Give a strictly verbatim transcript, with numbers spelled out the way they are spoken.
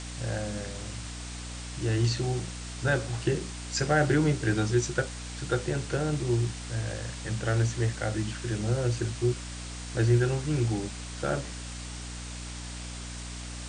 É, e aí isso, né, porque você vai abrir uma empresa, às vezes você está você tá tentando é, entrar nesse mercado aí de freelancer e tudo, mas ainda não vingou, sabe?